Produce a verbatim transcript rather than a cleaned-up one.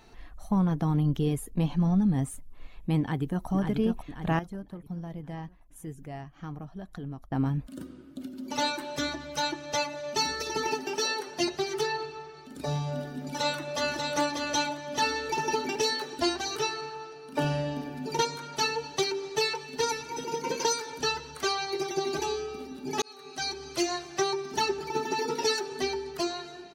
Xonadoningiz mehmonimiz. Men Adiba Qodiriy radio to'lqinlarida sizga hamrohlik qilmoqdaman.